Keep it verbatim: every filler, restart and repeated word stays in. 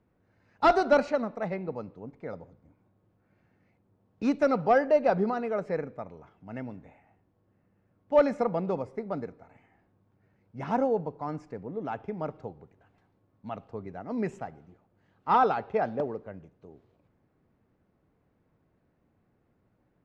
ಅದು ದರ್ಶನ್ ಹತ್ರ ಹೆಂಗೆ ಬಂತು ಅಂತ ಕೇಳಬಹುದು ನೀವು. ಈತನ ಬರ್ಡೇಗೆ ಅಭಿಮಾನಿಗಳು ಸೇರಿರ್ತಾರಲ್ಲ ಮನೆ ಮುಂದೆ, ಪೊಲೀಸರ ಬಂದೋಬಸ್ತಿಗೆ ಬಂದಿರ್ತಾರೆ. ಯಾರೋ ಒಬ್ಬ ಕಾನ್ಸ್ಟೇಬಲ್ ಲಾಠಿ ಮರ್ತು ಹೋಗ್ಬಿಟ್ಟಿದ್ದಾನೆ, ಮರ್ತು ಹೋಗಿದ್ದಾನೋ ಮಿಸ್ ಆಗಿದೆಯೋ, ಆ ಲಾಠಿ ಅಲ್ಲೇ ಉಳ್ಕೊಂಡಿತ್ತು.